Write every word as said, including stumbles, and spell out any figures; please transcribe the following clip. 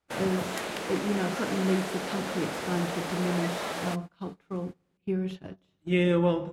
is, you know, certainly needs the country explained to diminish our cultural heritage. Yeah, well,